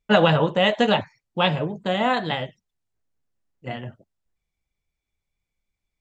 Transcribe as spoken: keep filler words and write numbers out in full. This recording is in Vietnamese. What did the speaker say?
là quan hệ quốc tế, tức là quan hệ quốc tế á, là là